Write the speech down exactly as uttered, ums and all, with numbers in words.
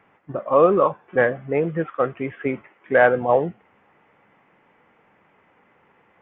The Earl of Clare named his country seat Claremont.